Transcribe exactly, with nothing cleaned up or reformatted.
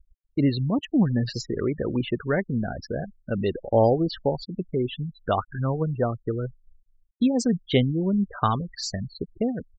It is much more necessary that we should recognize that, amid all his falsifications, doctrinal and jocular, he has a genuine comic sense of character.